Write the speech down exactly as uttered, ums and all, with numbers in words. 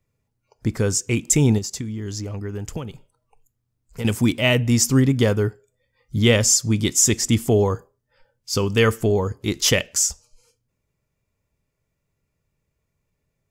because eighteen is two years younger than twenty. And if we add these three together, yes, we get sixty-four. So therefore, it checks.